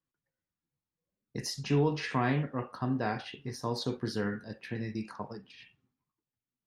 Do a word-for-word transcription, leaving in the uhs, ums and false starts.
Its jewelled shrine or Cumdach is also preserved at Trinity College.